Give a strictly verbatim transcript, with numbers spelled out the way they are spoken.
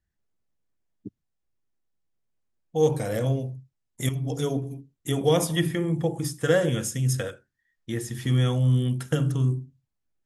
Pô, cara, é um. Eu, eu, eu gosto de filme um pouco estranho, assim, sabe? E esse filme é um tanto.